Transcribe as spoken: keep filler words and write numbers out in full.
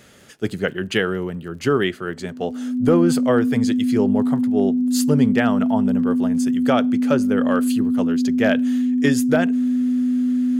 like you've got your Jeru and your Juri, for example, those are things that you feel more comfortable slimming down on the number of lands that you've got because there are fewer colors to get. Is that